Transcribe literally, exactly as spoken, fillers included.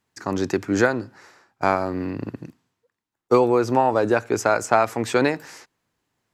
quand j'étais plus jeune. Euh, heureusement, on va dire que ça, ça a fonctionné.